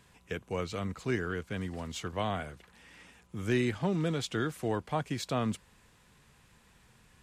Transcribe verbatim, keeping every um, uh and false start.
It was unclear if anyone survived. The Home Minister for Pakistan's